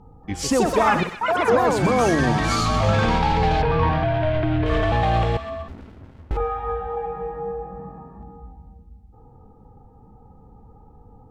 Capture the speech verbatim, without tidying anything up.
Seu carro nas mãos.